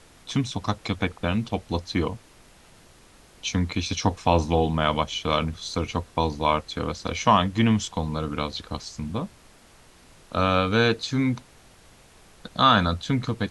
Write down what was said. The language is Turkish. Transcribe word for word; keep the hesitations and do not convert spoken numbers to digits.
tüm sokak köpeklerini toplatıyor. Çünkü işte çok fazla olmaya başlıyorlar. Nüfusları çok fazla artıyor mesela. Şu an günümüz konuları birazcık aslında. Ee, ve tüm aynen tüm köpek